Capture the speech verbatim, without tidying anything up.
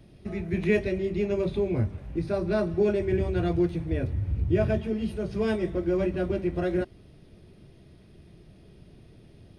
Бюджета ни единого суммы и создаст более миллиона рабочих мест. Я хочу лично с вами поговорить об этой программе.